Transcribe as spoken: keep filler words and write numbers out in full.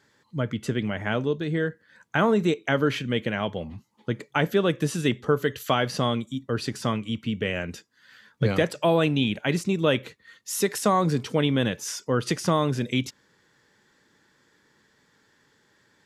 might be tipping my hat a little bit here. I don't think they ever should make an album. Like, I feel like this is a perfect five song e- or six song E P band. Like, yeah. That's all I need. I just need like six songs in twenty minutes or six songs in eighteen.